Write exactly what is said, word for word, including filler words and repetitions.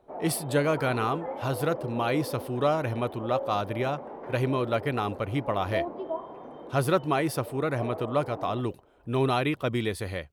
اس جگہ کا نام حضرت مائی صفورہ ؒ قادریہ رحمہ اللہ کے نام پر ہی پڑا ہے حضرت مائی صفورہ ؒ کا تعلق نوناری قبیلے سے ہے.